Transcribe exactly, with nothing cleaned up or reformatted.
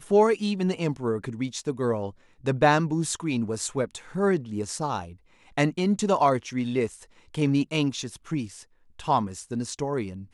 Before even the emperor could reach the girl, the bamboo screen was swept hurriedly aside, and into the archery lists came the anxious priest, Thomas the Nestorian.